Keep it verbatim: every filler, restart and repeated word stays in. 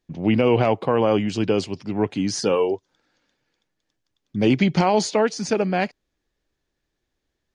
we know how Carlisle usually does with the rookies, so maybe Powell starts instead of Mack.